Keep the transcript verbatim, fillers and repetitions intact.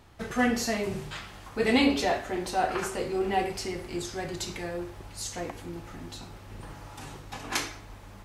Printing with an inkjet printer is that your negative is ready to go straight from the printer.